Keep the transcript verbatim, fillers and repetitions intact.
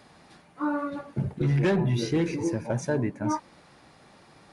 Il date du siècle et sa façade est inscrite.